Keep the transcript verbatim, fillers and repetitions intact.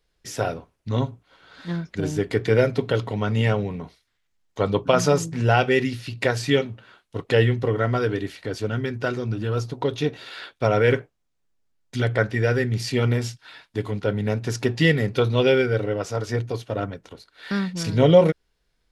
¿no? Ok. Desde que te dan tu calcomanía uno. Cuando pasas Ujú. la verificación, porque hay un programa de verificación ambiental donde llevas tu coche para ver la cantidad de emisiones de contaminantes que tiene, entonces no debe de rebasar ciertos parámetros. Si Ujú. no lo